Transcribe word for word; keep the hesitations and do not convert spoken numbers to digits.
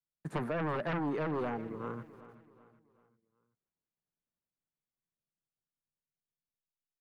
تتفاهم قوي قوي يعني معاه.